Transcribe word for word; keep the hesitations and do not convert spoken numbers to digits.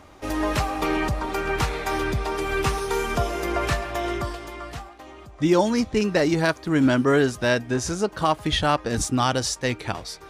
The only thing that you have to remember is that this is a coffee shop, it's not a steakhouse.